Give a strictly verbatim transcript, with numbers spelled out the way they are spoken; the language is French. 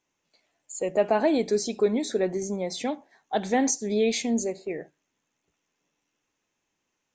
Cet appareil est aussi connu sous la désignation Advanced Aviation Zephyr.